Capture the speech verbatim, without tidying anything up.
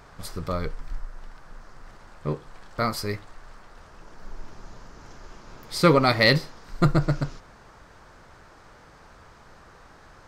What's the boat? Oh, bouncy. Still got no head.